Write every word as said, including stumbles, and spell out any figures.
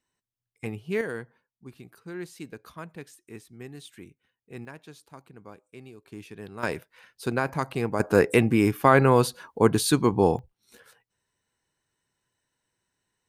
And here we can clearly see the context is ministry and not just talking about any occasion in life. So not talking about the N B A finals or the Super Bowl.